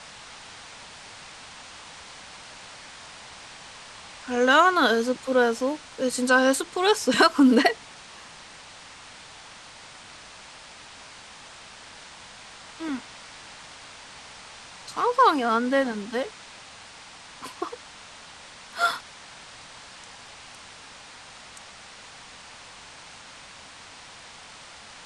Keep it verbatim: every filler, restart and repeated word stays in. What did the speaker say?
달래하는 에스프레소? 이게 진짜 에스프레소야, 근데? 응, 상상이 안 되는데?